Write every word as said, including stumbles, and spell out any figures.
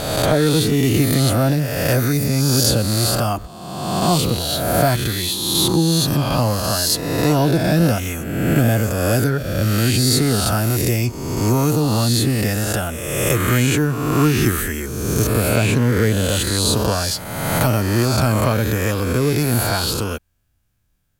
tirelessly keeping running, everything would suddenly stop. Hospitals, factories, schools, and power plants, they all depend on you. No matter the weather, emergency, or time of day, you're the ones who get it done. At Grainger, we're here for you with professional-grade industrial supplies. Count on real-time product availability and fast delivery.